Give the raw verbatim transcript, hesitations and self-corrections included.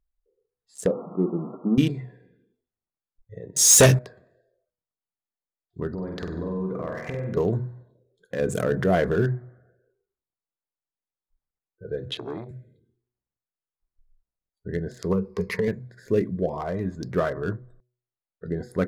So moving key and set. We're going to load our handle as our driver eventually. We're going to select the translate Y as the driver. We're going to select